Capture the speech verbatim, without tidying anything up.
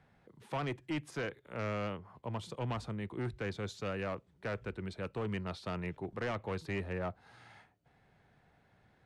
fanit itse ö, omassa, omassa niin kuin yhteisössään ja käyttäytymisessä ja toiminnassaan niin kuin reagoi siihen ja